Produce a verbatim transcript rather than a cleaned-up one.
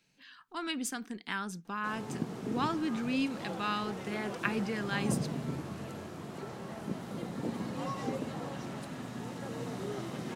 Or maybe something else, but while we dream about that idealized